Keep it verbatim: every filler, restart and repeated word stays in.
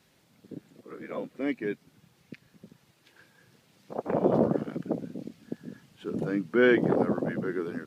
But if you don't think it, it'll never happen. So think big, you'll never be bigger than your